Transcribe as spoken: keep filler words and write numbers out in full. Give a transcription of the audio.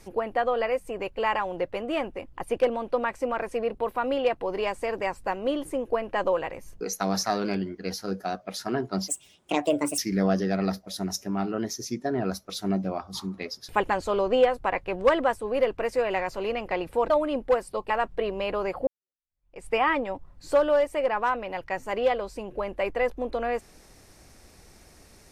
cincuenta dólares si declara un dependiente. Así que el monto máximo a recibir por familia podría ser de hasta mil cincuenta dólares. Está basado en el ingreso de cada persona, entonces creo que entonces sí le va a llegar a las personas que más lo necesitan y a las personas de bajos ingresos. Faltan solo días para que vuelva a subir el precio de la gasolina en California, un impuesto cada primero de junio. Este año, solo ese gravamen alcanzaría los cincuenta y tres punto nueve